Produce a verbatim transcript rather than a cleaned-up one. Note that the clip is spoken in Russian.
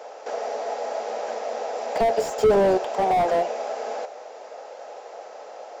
Как сделают помадой.